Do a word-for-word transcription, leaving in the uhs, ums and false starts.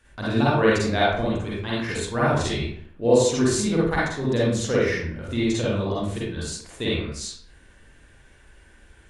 and elaborating that point with anxious gravity was to receive a practical demonstration of the eternal unfitness of things.